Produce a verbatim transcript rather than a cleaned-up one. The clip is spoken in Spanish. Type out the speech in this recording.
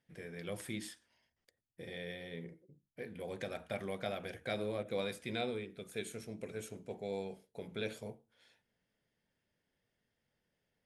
de- del Office. Eh, eh, luego hay que adaptarlo a cada mercado al que va destinado y entonces eso es un proceso un poco complejo.